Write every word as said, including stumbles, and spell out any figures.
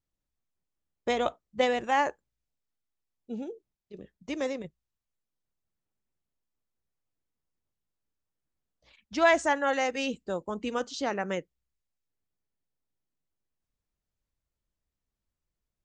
Pero de verdad, ujú, dime, dime, dime. Yo esa no la he visto con Timothée Chalamet.